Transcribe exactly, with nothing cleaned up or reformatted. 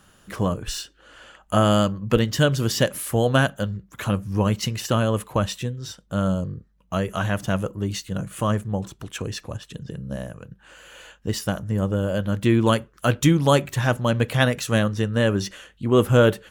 close. Um, but in terms of a set format and kind of writing style of questions, um, I, I have to have at least, you know, five multiple choice questions in there and this, that, and the other. And I do like I do like to have my mechanics rounds in there. As you will have heard